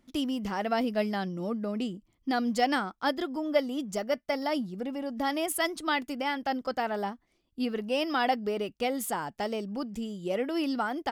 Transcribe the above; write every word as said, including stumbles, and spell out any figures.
TV ಧಾರಾವಾಹಿಗಳ್ನ ನೋಡ್ನೋಡಿ ನಮ್ ಜನ ಅದ್ರ್ ಗುಂಗಲ್ಲಿ ಜಗತ್ತೆಲ್ಲ ಇವ್ರ್ ವಿರುದ್ಧನೇ ಸಂಚ್ ಮಾಡ್ತಿದೆ ಅಂತ ಅನ್ಕೊತಾರಲ, ಇವ್ರಿಗೇನ್ ಮಾಡಕ್ ಬೇರೆ ಕೆಲ್ಸ, ತಲೆಲ್ ಬುದ್ಧಿ ಎರ್ಡೂ ಇಲ್ವಾಂತ!